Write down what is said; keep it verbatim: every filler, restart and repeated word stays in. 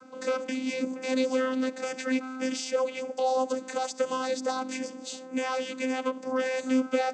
Could be you anywhere in the country and show you all the customized options. Now you can have a brand new bathroom.